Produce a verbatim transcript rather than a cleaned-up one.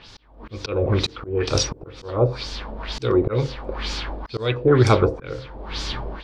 So I'm going to create that folder for us. There we go. So right here we have the stair.